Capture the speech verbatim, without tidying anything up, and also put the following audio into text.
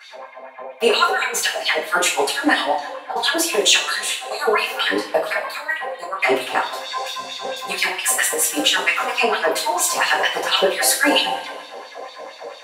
The Offer Unstopped virtual terminal allows you to charge or refund the credit card or bank account. You can access this feature by clicking on the Tools tab at the top of your screen.